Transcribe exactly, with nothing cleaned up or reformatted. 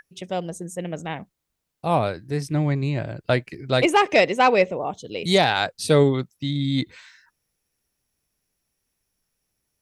feature film that's in cinemas now? Oh, there's nowhere near. Like, like is that good? Is that worth a watch at least? Yeah. So the